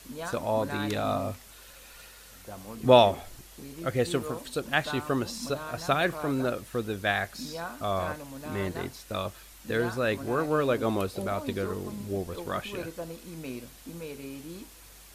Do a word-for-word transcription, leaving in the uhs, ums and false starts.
yeah, to all the, uh, well, okay, so, for, so actually from a, aside from the, for the vax uh, mandate stuff, there's like, we're, we're like almost about to go to war with Russia.